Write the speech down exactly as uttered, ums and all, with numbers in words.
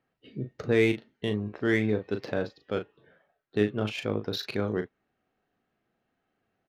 He played in three of the Tests but did not show the skill required.